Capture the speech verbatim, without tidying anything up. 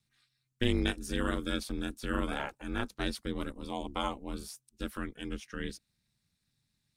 being net zero this and net zero that. And that's basically what it was all about, was different industries.